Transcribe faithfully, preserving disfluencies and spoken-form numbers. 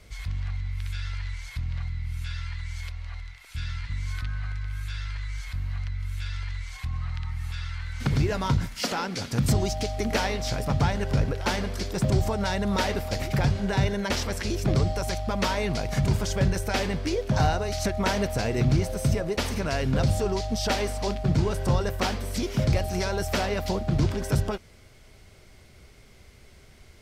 Wieder mal Standard, dazu ich kick den geilen Scheiß, mach Beine breit, mit einem Tritt wirst du von einem Mai befreit. Ich kann deinen Nackschweiß riechen und das echt mal meilenweit. Du verschwendest deinen Beat, aber ich halt meine Zeit. Irgendwie ist das ja witzig an einen absoluten Scheißrunden. Du hast tolle Fantasie, gänzlich alles frei erfunden. Du bringst das Paar